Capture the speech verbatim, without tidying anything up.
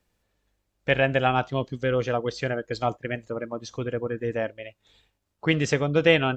per renderla un attimo più veloce la questione, perché sennò altrimenti dovremmo discutere pure dei termini. Quindi secondo te non